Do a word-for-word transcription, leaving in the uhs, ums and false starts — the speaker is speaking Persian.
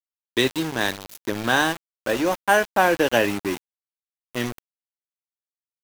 بدین معنی است که من و یا هر فرد غریبه‌ای